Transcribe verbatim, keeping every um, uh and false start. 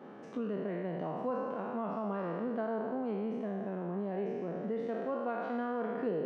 Deci te pot vaccina oricând.